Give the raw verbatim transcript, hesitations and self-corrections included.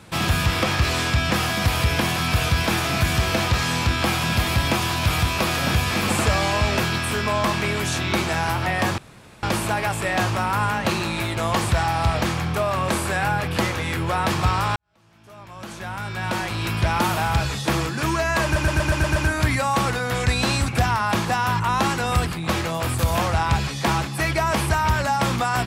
探せばいいのさ、どうせ君はまともじゃないから震える夜に歌ったあの日の空、風がさらま